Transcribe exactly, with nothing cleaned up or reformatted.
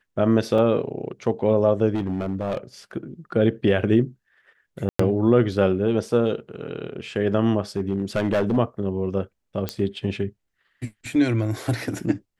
Ben mesela o- çok oralarda değilim. Ben daha sıkı- garip bir yerdeyim. E, Urla güzeldi. Mesela e, şeyden bahsedeyim. Sen geldi mi aklına bu arada tavsiye edeceğin şey? Düşünüyorum ben arkada.